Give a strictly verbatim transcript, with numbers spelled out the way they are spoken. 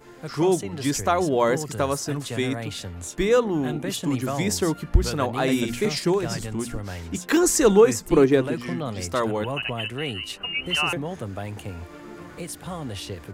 jogo de Star Wars que estava sendo feito pelo estúdio Visceral, que por sinal a E A fechou esse estúdio e cancelou esse projeto de, de Star Wars.